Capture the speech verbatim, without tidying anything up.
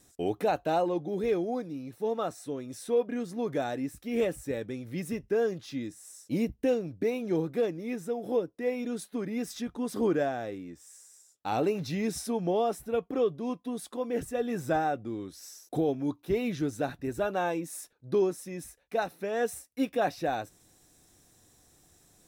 O catálogo reúne informações sobre os lugares que recebem visitantes e também organizam roteiros turísticos rurais. Além disso, mostra produtos comercializados, como queijos artesanais, doces, cafés e cachaça.